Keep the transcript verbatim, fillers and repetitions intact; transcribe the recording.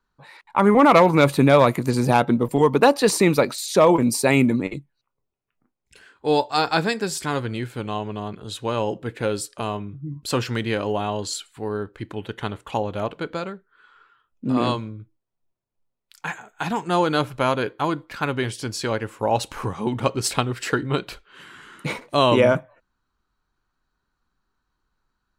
I mean, we're not old enough to know like if this has happened before, but that just seems like so insane to me. Well, I, I think this is kind of a new phenomenon as well because um, mm-hmm. social media allows for people to kind of call it out a bit better. Mm-hmm. Um, I I don't know enough about it. I would kind of be interested to see like if Ross Perot got this kind of treatment. Um, yeah.